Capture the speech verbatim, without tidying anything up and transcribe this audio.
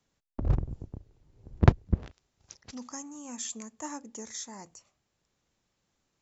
ну конечно так держать